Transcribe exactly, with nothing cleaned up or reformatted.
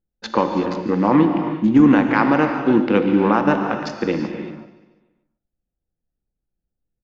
telescopi astronòmic i una càmera ultraviolada extrema.